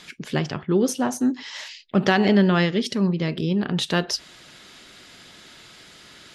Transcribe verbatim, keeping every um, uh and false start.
vielleicht auch loslassen und dann in eine neue Richtung wieder gehen, anstatt